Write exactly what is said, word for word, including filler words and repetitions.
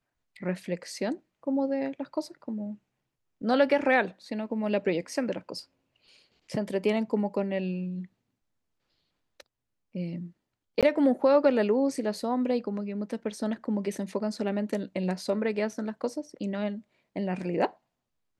reflexión como de las cosas, como no lo que es real, sino como la proyección de las cosas. Se entretienen como con el... eh, era como un juego con la luz y la sombra y como que muchas personas como que se enfocan solamente en, en la sombra que hacen las cosas y no en, en la realidad.